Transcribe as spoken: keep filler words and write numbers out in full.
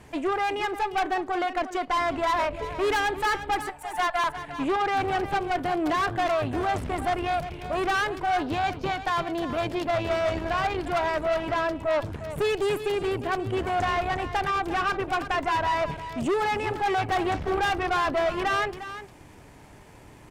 Uranium संवर्धन को लेकर चेताया गया है। ईरान सात परसेंट से ज्यादा यूरेनियम संवर्धन ना करे, यूएस के जरिए ईरान को ये चेतावनी भेजी गई है। इजराइल जो है वो ईरान को सीधी सीधी धमकी दे रहा है, यानी तनाव यहाँ भी बढ़ता जा रहा है। यूरेनियम को लेकर ये पूरा विवाद है। ईरान